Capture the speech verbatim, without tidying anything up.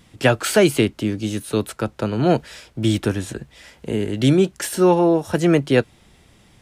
逆再生っていう技術を使ったのもビートルズ。えー、リミックスを初めてやっ